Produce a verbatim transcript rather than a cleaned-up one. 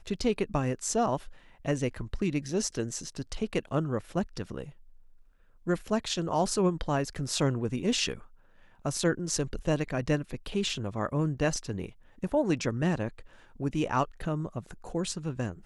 To take it by itself, as a complete existence, is to take it unreflectively. Reflection also implies concern with the issue, a certain sympathetic identification of our own destiny, if only dramatic, with the outcome of the course of events.